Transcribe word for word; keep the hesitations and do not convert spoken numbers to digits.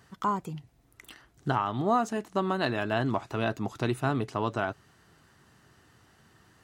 قادم. نعم، وسيتضمن الإعلان محتويات مختلفة مثل وضع